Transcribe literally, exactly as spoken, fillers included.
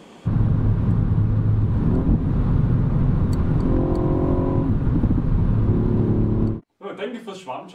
Danke fürs Schwaben.